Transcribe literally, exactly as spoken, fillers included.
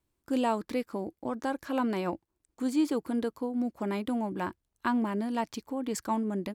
गोलाव ट्रेखौ अर्डार खालामनायाव गुजि जौखोन्दोखौ मुंख'नाय दङब्ला आं मानो लाथिख' डिसकाउन्ट मोनदों?